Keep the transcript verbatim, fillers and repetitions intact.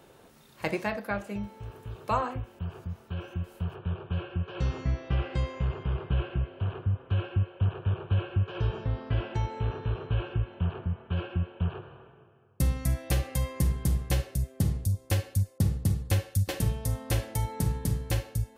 Happy paper crafting. Bye.